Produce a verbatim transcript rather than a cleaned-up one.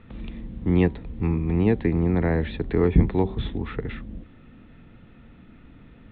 Нет, мне ты не нравишься, ты очень плохо слушаешь.